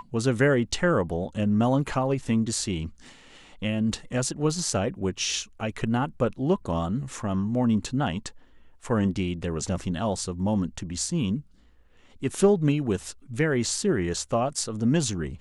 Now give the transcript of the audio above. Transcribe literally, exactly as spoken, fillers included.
was a very terrible and melancholy thing to see, and as it was a sight which I could not but look on from morning to night, for indeed there was nothing else of moment to be seen, it filled me with very serious thoughts of the misery